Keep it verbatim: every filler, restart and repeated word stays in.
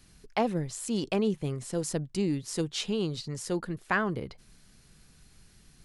ever see anything so subdued, so changed, and so confounded.